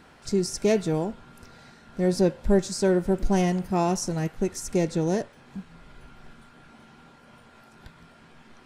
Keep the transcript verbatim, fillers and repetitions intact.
to schedule. There's a purchase order for plan costs, and I click schedule it.